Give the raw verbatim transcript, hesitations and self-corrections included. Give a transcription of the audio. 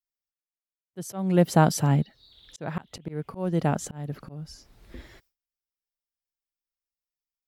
The song lives outside, so it had to be recorded outside, of course.